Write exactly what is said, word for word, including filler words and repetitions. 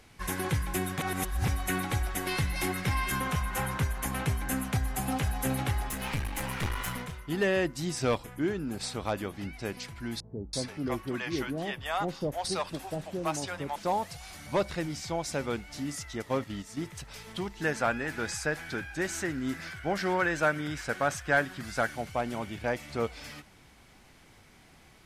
Il est dix heures une sur Radio Vintage Plus. Comme tous, Comme tous les jeudis, eh bien, on se retrouve, on se retrouve pour, pour Passionnément Tente, votre émission soixante-dix qui revisite toutes les années de cette décennie. Bonjour les amis, c'est Pascal qui vous accompagne en direct